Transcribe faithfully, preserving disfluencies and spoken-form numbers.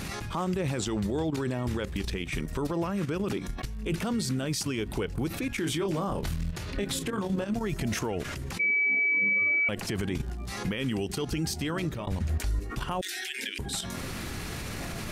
Honda has a world-renowned reputation for reliability. It comes nicely equipped with features you'll love. External memory control, activity, manual tilting steering column, power windows,